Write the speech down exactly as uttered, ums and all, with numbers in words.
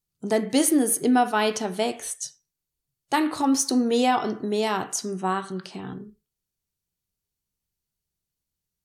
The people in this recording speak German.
und dein Business immer weiter wächst, dann kommst du mehr und mehr zum wahren Kern.